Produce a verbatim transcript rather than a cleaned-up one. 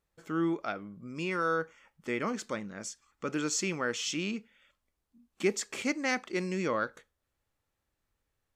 through a mirror. They don't explain this, but there's a scene where she gets kidnapped in New York,